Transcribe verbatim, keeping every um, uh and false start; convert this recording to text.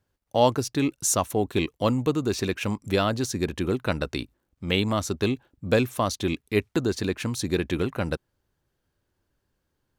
ഓഗസ്റ്റിൽ സഫോക്കിൽ ഒമ്പത് ദശലക്ഷം വ്യാജ സിഗരറ്റുകൾ കണ്ടെത്തി, മെയ് മാസത്തിൽ ബെൽഫാസ്റ്റിൽ എട്ട് ദശലക്ഷം സിഗരറ്റുകൾ കണ്ടെത്തി.